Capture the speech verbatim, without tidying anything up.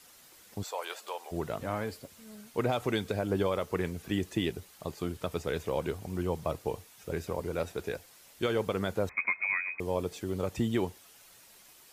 Hon sa just de orden. Ja, just det. Mm. Och det här får du inte heller göra på din fritid. Alltså utanför Sveriges Radio. Om du jobbar på Sveriges Radio eller S V T. Jag jobbade med ett S V T-valet tjugohundratio.